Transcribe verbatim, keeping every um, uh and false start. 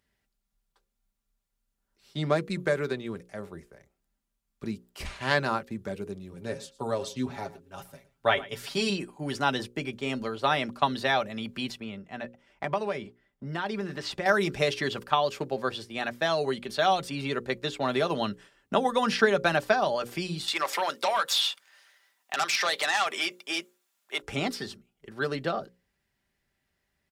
He might be better than you in everything, but he cannot be better than you in this, or else you have nothing. Right. If he, who is not as big a gambler as I am, comes out and he beats me, and and, and by the way, not even the disparity in past years of college football versus the N F L, where you could say, oh, it's easier to pick this one or the other one. No, we're going straight up N F L. If he's, you know, throwing darts and I'm striking out, it it it pantses me. It really does.